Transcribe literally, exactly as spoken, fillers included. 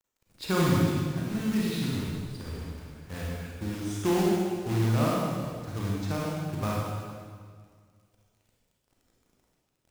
체온인지 힘드시는 분 있어요. 네. 그 수도, 온유나 자동차, 기반